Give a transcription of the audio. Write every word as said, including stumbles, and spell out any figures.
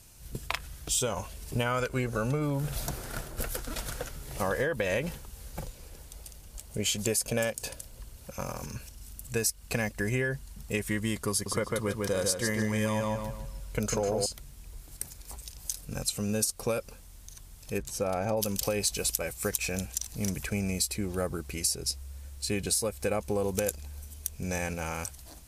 So now that we've removed our airbag, we should disconnect um, this connector here if your vehicle is equipped, equipped with, with the steering, steering wheel, wheel controls. And that's from this clip. It's uh, held in place just by friction in between these two rubber pieces. So you just lift it up a little bit and then uh,